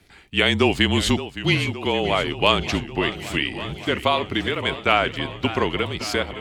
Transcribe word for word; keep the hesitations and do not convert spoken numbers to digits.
E ainda ouvimos o Queen com I Want to Break Free. Intervalo, primeira metade do programa encerra.